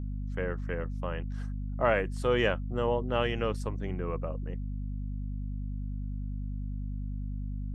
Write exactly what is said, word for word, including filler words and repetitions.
Fair, fair, fine. All right, so yeah, no, now you know something new about me.